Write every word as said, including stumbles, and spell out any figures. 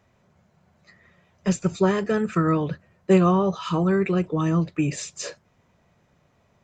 As the flag unfurled, they all hollered like wild beasts.